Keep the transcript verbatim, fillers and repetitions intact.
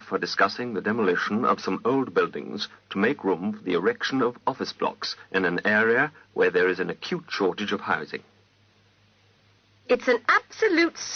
for discussing the demolition of some old buildings to make room for the erection of office blocks in an area where there is an acute shortage of housing. It's an absolute